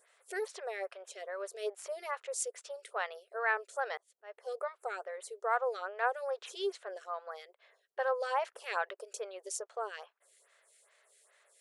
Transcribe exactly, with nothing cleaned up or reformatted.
First American cheddar was made soon after sixteen twenty around Plymouth by Pilgrim Fathers who brought along not only cheese from the homeland, but a live cow to continue the supply.